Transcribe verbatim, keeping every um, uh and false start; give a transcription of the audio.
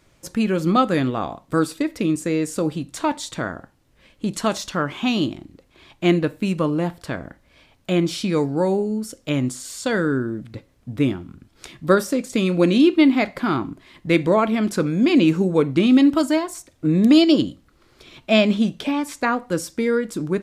Peter's mother-in-law. Verse fifteen says, so he touched her. He touched her hand, and the fever left her, and she arose and served them. Verse sixteen, when evening had come, they brought him to many who were demon-possessed, many. And he cast out the spirits with